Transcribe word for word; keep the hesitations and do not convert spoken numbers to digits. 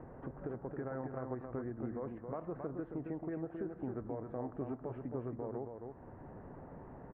które popierają Prawo i Sprawiedliwość. Bardzo serdecznie dziękujemy wszystkim wyborcom, którzy poszli do wyborów.